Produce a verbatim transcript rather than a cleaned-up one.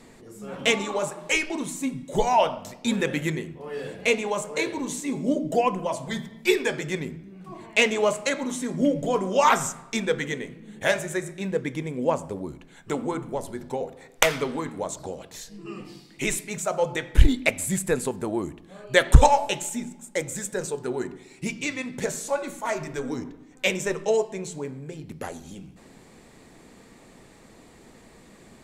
Yes, sir. And he was able to see God in the beginning. Oh, yeah. And he was oh, able yeah. to see who God was with in the beginning. And he was able to see who God was in the beginning. Hence he says, in the beginning was the Word. The Word was with God. And the Word was God. He speaks about the pre-existence of the Word. The core exist existence of the Word. He even personified the Word. And he said all things were made by him.